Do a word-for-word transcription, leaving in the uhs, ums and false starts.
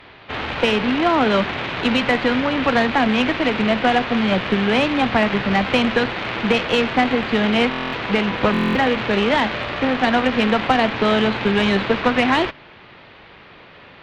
Periodo. Invitación muy importante también que se le tiene a toda la comunidad tulueña para que estén atentos de estas sesiones del, por la virtualidad que se están ofreciendo para todos los tulueños. Pues, concejal.